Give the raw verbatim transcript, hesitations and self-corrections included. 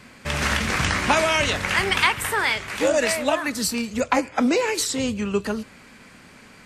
How are you? I'm excellent. Good. It's lovely well. to see you. I, may I say you look a